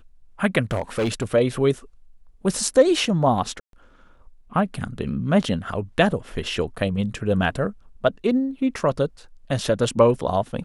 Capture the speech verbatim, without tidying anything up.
I can talk face-to-face with, with the station master. I can't imagine how that official came into the matter, but in he trotted and set us both laughing.